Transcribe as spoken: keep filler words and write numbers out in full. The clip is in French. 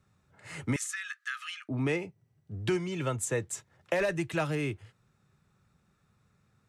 Mais celle d'avril ou mai deux mille vingt-sept, elle a déclaré